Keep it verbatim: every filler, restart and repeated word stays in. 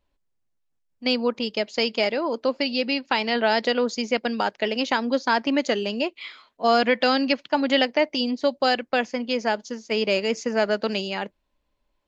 नहीं वो ठीक है, आप सही कह रहे हो, तो फिर ये भी फाइनल रहा, चलो उसी से अपन बात कर लेंगे, शाम को साथ ही में चल लेंगे। और रिटर्न गिफ्ट का मुझे लगता है तीन सौ पर पर्सन के हिसाब से सही रहेगा, इससे ज्यादा तो नहीं यार।